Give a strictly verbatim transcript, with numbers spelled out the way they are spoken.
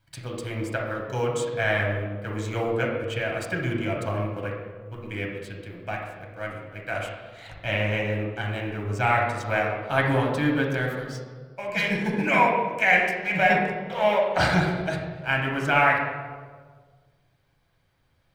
practical things that were good. Um, there was yoga, which uh, I still do the odd time, but I wouldn't be able to do a backflip or anything like that. Um, and then there was art as well. I go on, do a bit there first. Okay, no, can't be back. Oh. And there was art.